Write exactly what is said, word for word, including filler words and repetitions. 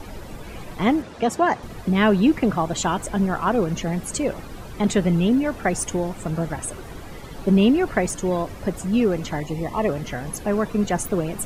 And guess what? Now you can call the shots on your auto insurance too. Enter the Name Your Price tool from Progressive. The Name Your Price tool puts you in charge of your auto insurance by working just the way it's